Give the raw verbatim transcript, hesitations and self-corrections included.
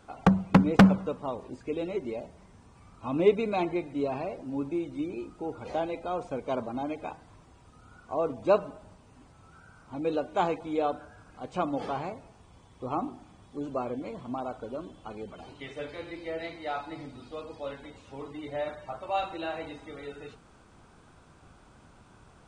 Image थपथपाओ, इसके लिए नहीं दिया है। हमें भी मैंडेट दिया है मोदी जी को हटाने का और सरकार बनाने का। और जब हमें लगता है कि यह अब अच्छा मौका है तो हम उस बारे में हमारा कदम आगे बढ़ाएं। केसरकर जी कह रहे हैं कि आपने हिंदुत्व को पॉलिटिक्स छोड़ दी है, फतवा मिला है जिसकी वजह से